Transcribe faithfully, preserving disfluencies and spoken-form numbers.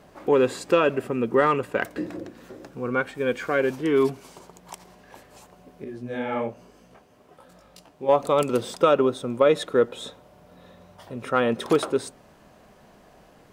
or the stud from the ground effect. And what I'm actually going to try to do is now walk onto the stud with some vice grips and try and twist this